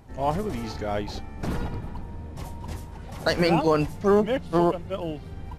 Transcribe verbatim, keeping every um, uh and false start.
Oh, who are these guys? Like me going. They're fucking little